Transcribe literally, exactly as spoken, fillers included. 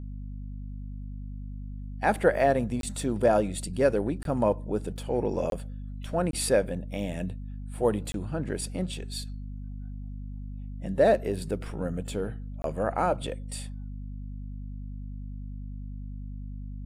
After adding these two values together, we come up with a total of twenty-seven and forty-two hundredths inches. And that is the perimeter of our object.